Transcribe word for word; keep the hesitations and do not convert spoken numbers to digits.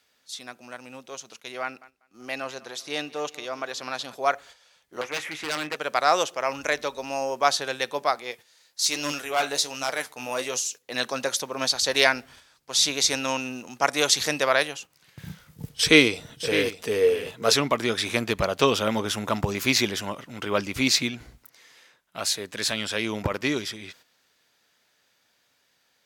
sin acumular minutos, otros que llevan menos de trescientos, que llevan varias semanas sin jugar. ¿Los ves físicamente preparados para un reto como va a ser el de Copa, que siendo un rival de segunda ref, como ellos en el contexto promesa serían, pues sigue siendo un, un partido exigente para ellos? Sí, sí. Este, va a ser un partido exigente para todos. Sabemos que es un campo difícil, es un, un rival difícil. Hace tres años ahí hubo un partido y sí.